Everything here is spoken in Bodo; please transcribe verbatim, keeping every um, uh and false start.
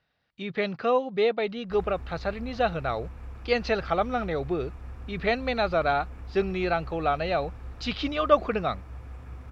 इभेन्टखौ बेबायदि गोब्राब थासारिनि जाहोनाव केनसेल खालामनांनायावबो इभेन्ट मेनेजारआ जोंनि रांखौ लानायाव थिखिनिआव दावखोदों आं!